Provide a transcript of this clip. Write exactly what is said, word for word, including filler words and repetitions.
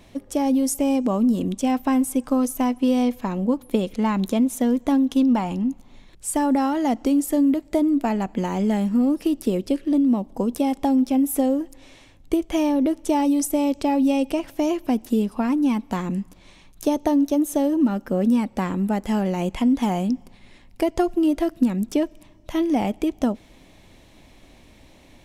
Đức cha Giuse bổ nhiệm cha Francisco Xavier Phạm Quốc Việt làm chánh xứ Tân Kim Bản. Sau đó là tuyên xưng đức tin và lặp lại lời hứa khi chịu chức linh mục của cha Tân chánh xứ. Tiếp theo, Đức cha Giuse trao dây các phép và chìa khóa nhà tạm. Cha Tân chánh xứ mở cửa nhà tạm và thờ lạy thánh thể. Kết thúc nghi thức nhậm chức, thánh lễ tiếp tục.